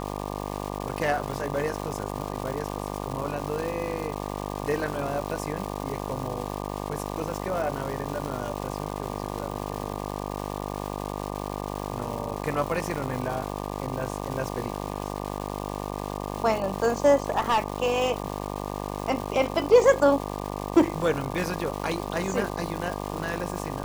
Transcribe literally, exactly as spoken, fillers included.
Porque pues hay varias cosas, ¿no? Hay varias cosas, como hablando de, de la nueva adaptación y de como, pues, cosas que van a ver en la nueva adaptación que muy seguramente no, no, que no aparecieron en, la, en, las, en las películas. Bueno, entonces, ajá, que... Em, em, empieza tú. Bueno, empiezo yo. Hay, hay, una, sí. hay una, una de las escenas